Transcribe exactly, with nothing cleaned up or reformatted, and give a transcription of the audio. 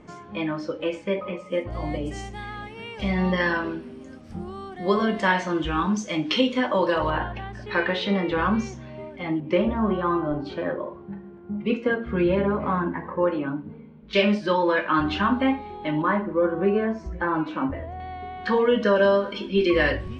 and also acid acid on bass, and um, Willow Dice on drums, and Keita Ogawa percussion and drums, and Dana Leong on cello, Victor Prieto on accordion, James Zoller on trumpet, and Mike Rodriguez on trumpet. Toru Dodo, he, he did a